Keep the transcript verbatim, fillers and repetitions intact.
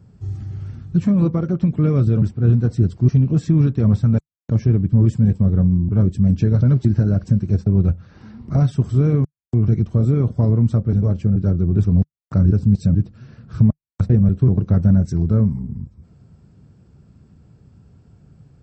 და ჩვენ ვილაპარაკებთ იმ კვლევაზე, რომლის პრეზენტაციაც გუშინ იყო, სიუჟეტი ამასთან დაკავშირებით მოვისმენთ, მაგრამ რა ვიცი, მაინც შეგახსენებ, ძირითადად აქცენტი კეთდებოდა პასუხზე, შეკითხვაზე, ხვალ რომ საპრეზიდენტო არჩევნები ტარდებოდეს, რომ კანდიდატს მისცემდით ხმას იმაზე თუ როგორ გადანაწილდა